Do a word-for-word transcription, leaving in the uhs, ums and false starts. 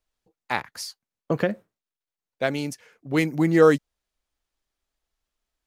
axe. Okay. That means when when you're